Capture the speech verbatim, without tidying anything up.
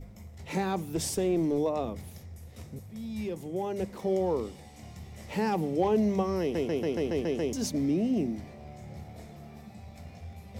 Have the same love. Be of one accord. Have one mind. What does this mean?